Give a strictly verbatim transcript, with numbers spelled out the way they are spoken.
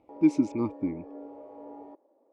This is nothing.